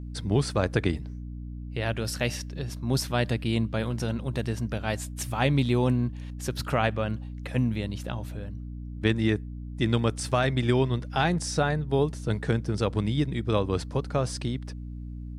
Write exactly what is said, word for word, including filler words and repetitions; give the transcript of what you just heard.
Es muss weitergehen. Ja, du hast recht, es muss weitergehen. Bei unseren unterdessen bereits zwei Millionen Subscribern können wir nicht aufhören. Wenn ihr die Nummer zwei Millionen und eins sein wollt, dann könnt ihr uns abonnieren, überall wo es Podcasts gibt.